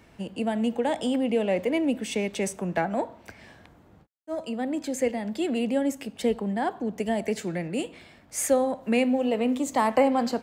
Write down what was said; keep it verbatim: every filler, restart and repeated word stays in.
ఇవన్నీ కూడా ఈ వీడియోలో అయితే నేను మీకు షేర్ చేసుకుంటాను. సో ఇవన్నీ చూసేయడానికి వీడియోని స్కిప్ చేయకుండా పూర్తిగా అయితే చూడండి. సో మేము లెవెన్కి స్టార్ట్ అయ్యామని చెప్పి